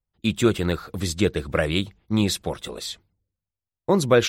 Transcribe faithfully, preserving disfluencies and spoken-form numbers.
и тетиных вздетых бровей не испортилось. Он с большим